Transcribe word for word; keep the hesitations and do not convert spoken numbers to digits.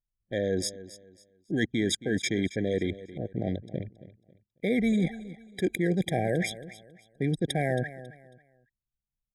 as Ricky is crew chief and Eddie working on the team. Eddie took care of the tires. He was the tire